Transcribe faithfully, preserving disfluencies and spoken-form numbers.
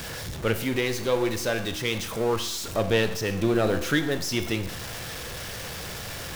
But a few days ago, we decided to change course a bit and do another treatment, see if things